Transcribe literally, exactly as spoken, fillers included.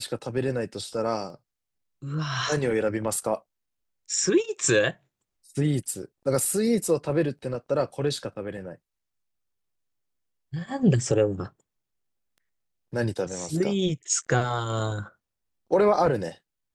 しか食べれないとしたら、うわぁ。何を選びますか？スイーツ。スイーツ。だからスイーツを食べるってなったら、これしか食べれない。なんだそれは。何食べますスか？イーツか。俺はあるね。